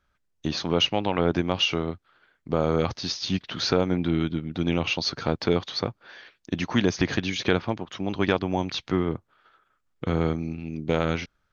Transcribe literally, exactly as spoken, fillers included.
Et ils sont vachement dans la démarche euh, bah, artistique, tout ça, même de, de donner leur chance aux créateurs, tout ça. Et du coup, ils laissent les crédits jusqu'à la fin pour que tout le monde regarde au moins un petit peu, euh, bah,